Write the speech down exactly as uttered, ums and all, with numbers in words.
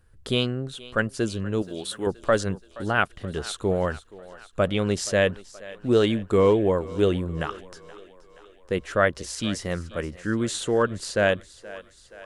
Kings, princes, and nobles who were present laughed him to scorn, but he only said, "Will you go or will you not?" They tried to seize him, but he drew his sword and said,